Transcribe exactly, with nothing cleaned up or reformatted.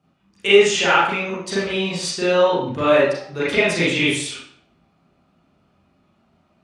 is shocking to me still, but the Kansas City Chiefs